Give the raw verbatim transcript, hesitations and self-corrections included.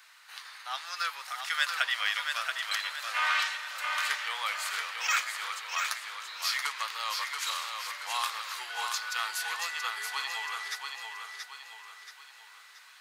나무늘보 다큐멘터리 뭐 이런 멘터리 뭐 이런 멘터리 무슨 영화 있어요. 영화 있어요. 정말 지금 만나러 갑니다. 와, 나 그거 진짜 한 세 번이나 네 번인가 몰라. 네 번인가 몰라. 네 번인가 몰라.